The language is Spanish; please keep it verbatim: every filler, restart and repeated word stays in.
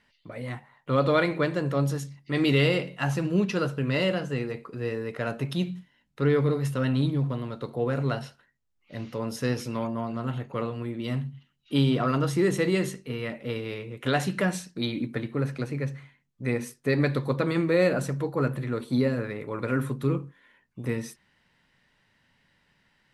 Vaya, lo voy a tomar en cuenta entonces. Me miré hace mucho las primeras de, de, de, de Karate Kid, pero yo creo que estaba niño cuando me tocó verlas. Entonces no, no, no las recuerdo muy bien. Y hablando así de series eh, eh, clásicas y, y películas clásicas, de este, me tocó también ver hace poco la trilogía de Volver al Futuro.